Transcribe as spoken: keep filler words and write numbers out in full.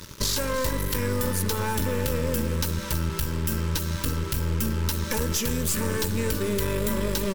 fills my head, and dreams hang in the air.